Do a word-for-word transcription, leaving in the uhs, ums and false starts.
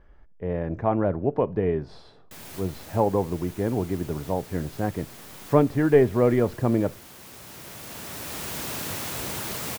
And Conrad Whoop-Up Days was held over the weekend. We'll give you the results here in a second. Frontier Days Rodeo's coming up